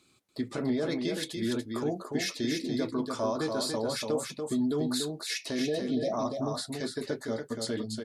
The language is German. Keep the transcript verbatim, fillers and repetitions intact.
Die primäre Giftwirkung besteht in der Blockade der Sauerstoffbindungsstelle in der Atmungskette der Körperzellen.